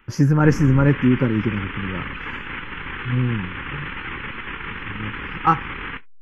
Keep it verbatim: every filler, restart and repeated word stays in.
静まれ静まれって言うからいいけど、僕は。うん。あ、